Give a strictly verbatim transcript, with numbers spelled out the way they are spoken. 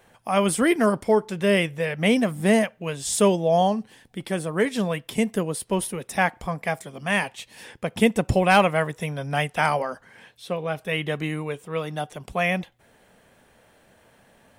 I was reading a report today. The main event was so long because originally Kenta was supposed to attack Punk after the match, but Kenta pulled out of everything the ninth hour, so left A E W with really nothing planned.